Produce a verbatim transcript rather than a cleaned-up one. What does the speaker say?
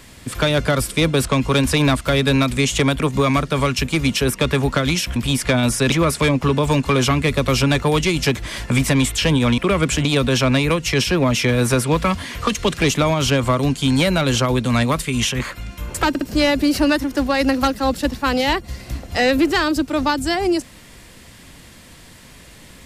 W kajakarstwie bezkonkurencyjna w K jeden na dwieście metrów była Marta Walczykiewicz z K T W Kalisz. Olimpijska zerziła swoją klubową koleżankę Katarzynę Kołodziejczyk. Wicemistrzyni Olimpii, która w Rio de Janeiro cieszyła się ze złota, choć podkreślała, że warunki nie należały do najłatwiejszych. Ostatnie pięćdziesiąt metrów to była jednak walka o przetrwanie. Wiedziałam, że prowadzę. Nie...